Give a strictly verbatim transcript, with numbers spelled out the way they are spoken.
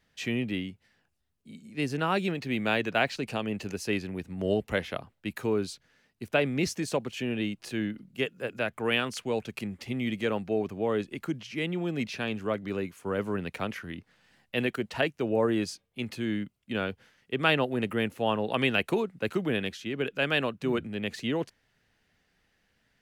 opportunity, there's an argument to be made that they actually come into the season with more pressure, because if they miss this opportunity to get that, that groundswell to continue to get on board with the Warriors, it could genuinely change rugby league forever in the country. And it could take the Warriors into, you know, it may not win a grand final. I mean, they could. They could win it next year, but they may not do it in the next year or two.